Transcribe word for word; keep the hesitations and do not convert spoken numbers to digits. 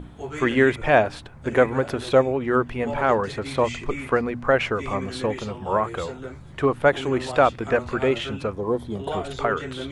For years past, the governments of several European powers have sought to put friendly pressure upon the Sultan of Morocco to effectually stop the depredations of the Riffian Coast pirates.